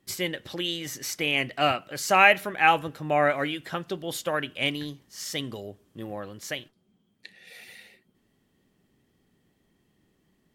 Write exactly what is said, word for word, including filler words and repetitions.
please stand up. Aside from Alvin Kamara, are you comfortable starting any single New Orleans Saint?